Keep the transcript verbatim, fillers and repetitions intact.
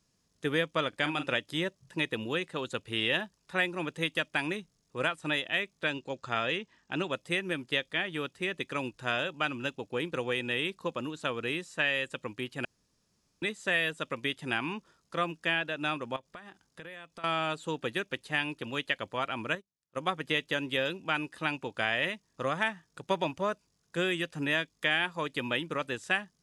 ទិវាពលកម្មអន្តរជាតិថ្ងៃទីមួយខែឧសភាថ្លែងក្នុងពិធីចាត់តាំងនេះរស្មីឯកត្រឹងកុកខើយអនុប្រធានមេបញ្ជាការយោធាទីក្រុងថើបានរំលឹកប្រគួយប្រវេណីខួបអនុស្សាវរីយ៍សែសិប7ឆ្នាំនេះសែសិប7ឆ្នាំក្រុមការដឹកនាំរបស់បកក្រែតស៊ូប្រយុទ្ធប្រឆាំងជាមួយចក្រពត្តិអាមេរិករបស់ប្រជាជនយើងបានខ្លាំងពូកែរហ័សកពស់បំផុតគឺយុទ្ធនាការហូរចំណេញប្រវត្តិសាស្ត្រ